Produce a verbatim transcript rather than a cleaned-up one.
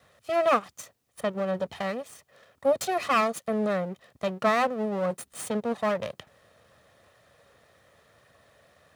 "Fear not," said one of the parents. "Go to your house and learn that God rewards the simple-hearted."